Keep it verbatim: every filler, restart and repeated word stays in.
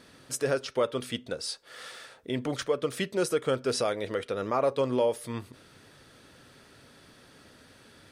Der heißt Sport und Fitness. In Punkt Sport und Fitness, da könnt ihr sagen, ich möchte einen Marathon laufen.